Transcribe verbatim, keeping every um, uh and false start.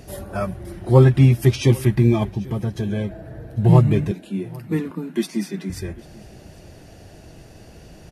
Quality fixture fitting आपको पता चल जाए बहुत बेहतर की है बिल्कुल पिछली सिटी से।